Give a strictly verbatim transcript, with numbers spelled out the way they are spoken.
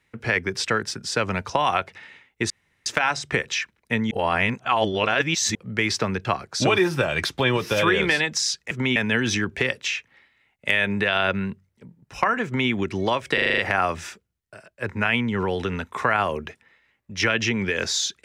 peg that starts at seven o'clock is fast pitch. And you wine a lot of these based on the talk. So what is that? Explain what that three is. Three minutes of me, and there's your pitch. And um, part of me would love to have a nine-year-old in the crowd judging this